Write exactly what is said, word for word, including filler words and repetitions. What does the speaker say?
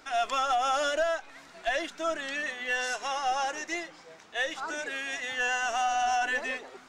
Evara eşturiye hardi, eşturiye hardi.